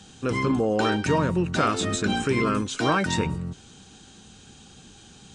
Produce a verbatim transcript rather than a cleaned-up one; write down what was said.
One of the more enjoyable tasks in freelance writing.